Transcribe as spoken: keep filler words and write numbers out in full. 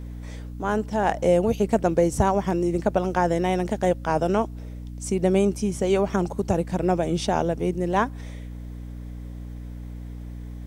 maanta ee wixii ka dambeeyay waxaan idinka balan qaadaynaa inaan ka qayb qaadano si dhameyntiisa iyo waxaan ku tari karnaba insha Allah biidnillah